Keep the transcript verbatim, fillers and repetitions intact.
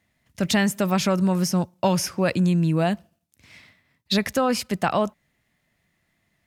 to często wasze odmowy są oschłe i niemiłe. Że ktoś pyta o